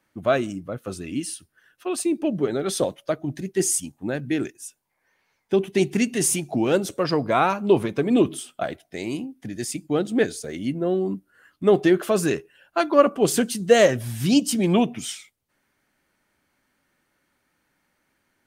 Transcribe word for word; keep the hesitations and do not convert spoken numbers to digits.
vai, vai fazer isso? Falou assim, pô, Bueno, olha só, tu tá com trinta e cinco, né? Beleza. Então tu tem trinta e cinco anos para jogar noventa minutos. Aí tu tem trinta e cinco anos mesmo. Aí não, não tem o que fazer. Agora, pô, se eu te der vinte minutos,